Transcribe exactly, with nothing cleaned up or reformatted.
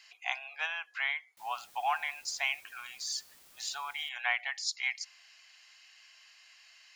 Engelbreit was born in Saint Louis, Missouri, United States.